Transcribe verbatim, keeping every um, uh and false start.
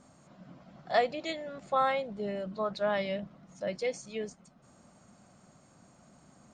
I didn't find the blow dryer, so I just used